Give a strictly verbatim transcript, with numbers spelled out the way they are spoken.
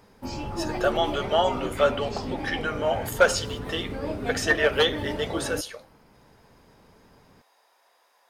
Cet amendement ne va donc aucunement faciliter ou accélérer les négociations.